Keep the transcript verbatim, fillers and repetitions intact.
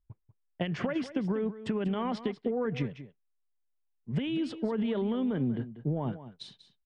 and trace the group to a Gnostic origin. These were the illumined ones,